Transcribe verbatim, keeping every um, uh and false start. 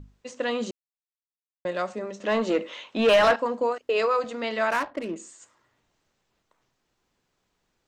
estrangeiro. Melhor filme estrangeiro. E ela concorreu ao de melhor atriz.